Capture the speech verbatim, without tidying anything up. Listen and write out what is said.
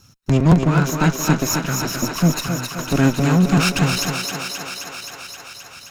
Nie mogła zdać sobie sprawy z uczucia, które w nią uszczęśliwiło.